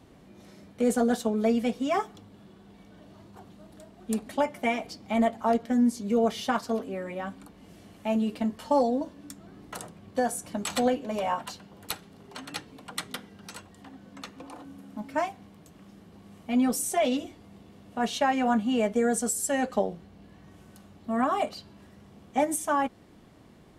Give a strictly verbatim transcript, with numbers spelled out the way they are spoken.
There's a little lever here. You click that and it opens your shuttle area, and you can pull this completely out. Okay, and you'll see, if I show you on here, there is a circle. All right, inside